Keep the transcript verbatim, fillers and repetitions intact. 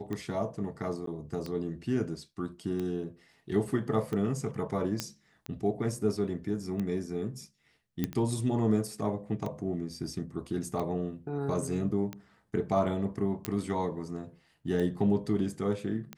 pouco chato no caso das Olimpíadas, porque eu fui para a França, para Paris, um pouco antes das Olimpíadas, um mês antes, e todos os monumentos estavam com tapumes, assim, porque eles estavam Ah, fazendo, preparando para os jogos, né? E aí, como turista, eu achei